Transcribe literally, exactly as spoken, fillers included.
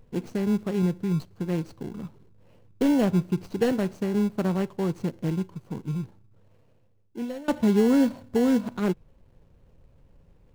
eksamen fra en af byens privatskoler. Ingen af dem fik studentereksamen, for der var ikke råd til, at alle kunne få en. I en længere periode boede Arndt